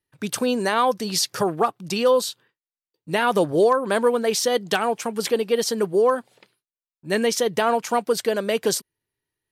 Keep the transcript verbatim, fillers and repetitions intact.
between now these corrupt deals, now the war. Remember when they said Donald Trump was going to get us into war? And then they said Donald Trump was going to make us